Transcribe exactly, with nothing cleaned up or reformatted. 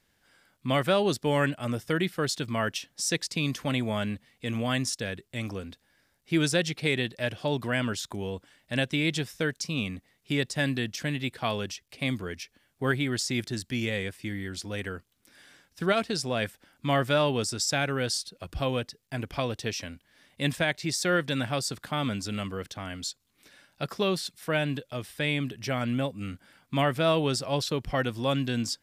Marvell was born on the thirty-first of March, sixteen twenty-one, in Winsted, England. He was educated at Hull Grammar School, and at the age of thirteen, he attended Trinity College, Cambridge, where he received his B A a few years later. Throughout his life, Marvell was a satirist, a poet, and a politician. In fact, he served in the House of Commons a number of times. A close friend of famed John Milton, Marvell was also part of London's